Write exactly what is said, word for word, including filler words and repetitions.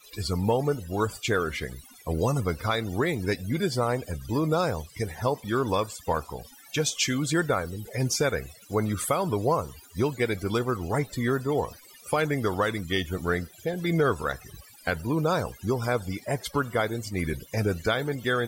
is a moment worth cherishing. A one-of-a-kind ring that you design at Blue Nile can help your love sparkle. Just choose your diamond and setting. When you found the one, you'll get it delivered right to your door. Finding the right engagement ring can be nerve-wracking. At Blue Nile, you'll have the expert guidance needed and a diamond guarantee